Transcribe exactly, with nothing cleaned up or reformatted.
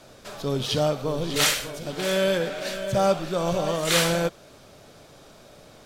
تو شبای تب تب داره